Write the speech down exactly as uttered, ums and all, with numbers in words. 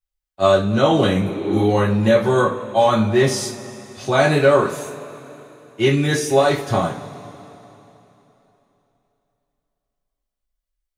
uh, knowing we are never on this planet Earth in this lifetime